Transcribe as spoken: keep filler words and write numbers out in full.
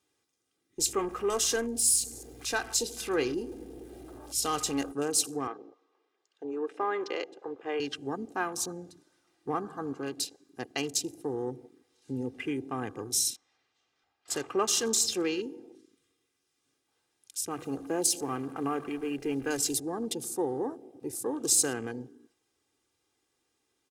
is from Colossians chapter three, starting at verse one. And you will find it on page one thousand one hundred eighty-four in your Pew Bibles. So Colossians three, starting at verse one, and I'll be reading verses one to four before the sermon.